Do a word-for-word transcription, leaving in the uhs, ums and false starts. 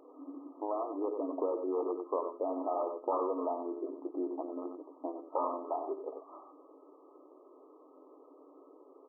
One year and graduated from Shanghai Foreign Language Institute and Foreign Languages.